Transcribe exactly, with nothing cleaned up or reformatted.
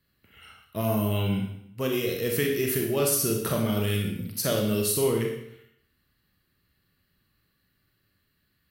Um, but yeah, if it if it was to come out and tell another story,